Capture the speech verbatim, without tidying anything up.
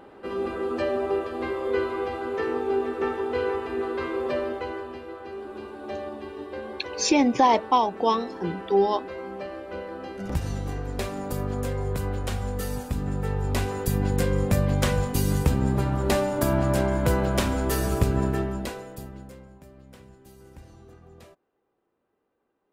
现在曝光很多。